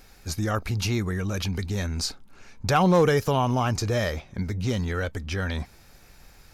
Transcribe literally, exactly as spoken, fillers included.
is the R P G where your legend begins. Download Aethel Online today and begin your epic journey.